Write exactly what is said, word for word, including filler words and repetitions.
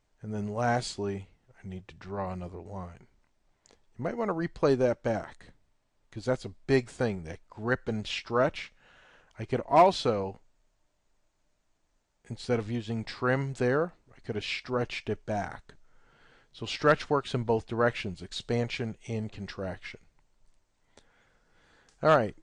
And then lastly, I need to draw another line. You might want to replay that back, because that's a big thing, that grip and stretch. I could also, instead of using trim there, I could have stretched it back. So stretch works in both directions, expansion and contraction. Alright,